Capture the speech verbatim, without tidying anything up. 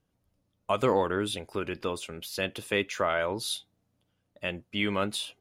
Other orders included those from Santa Fe Trails and Beaumont,